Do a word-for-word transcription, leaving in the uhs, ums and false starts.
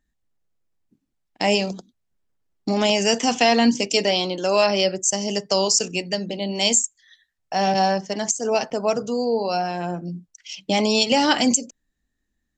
ايوه، مميزاتها فعلا في كده، يعني اللي هو هي بتسهل التواصل جدا بين الناس. آه في نفس الوقت برضو، آه يعني لها انت